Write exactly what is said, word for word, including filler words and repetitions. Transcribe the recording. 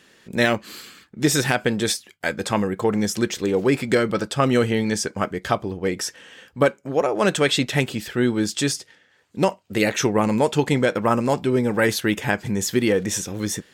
Now, this has happened just at the time of recording this, literally a week ago. By the time you're hearing this, it might be a couple of weeks. But what I wanted to actually take you through was just not the actual run. I'm not talking about the run. I'm not doing a race recap in this video. This is obviously